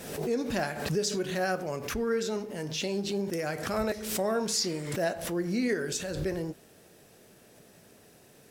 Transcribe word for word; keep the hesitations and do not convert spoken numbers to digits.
impact this would have on tourism and changing the iconic farm scene that for years has been in